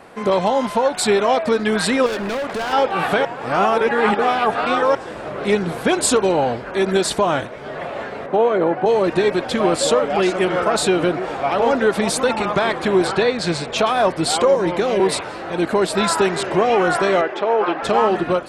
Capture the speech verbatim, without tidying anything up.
The home folks in Auckland, New Zealand, no doubt, invincible in this fight. Boy, oh boy, David Tua certainly impressive, and I wonder if he's thinking back to his days as a child. The story goes, and of course these things grow as they are told and told, but